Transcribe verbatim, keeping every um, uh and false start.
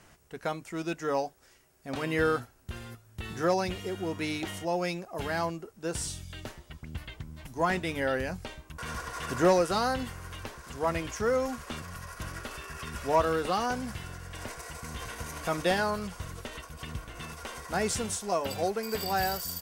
to come through the drill, and when you're drilling it will be flowing around this grinding area. The drill is on, it's running true, water is on, come down nice and slow, holding the glass.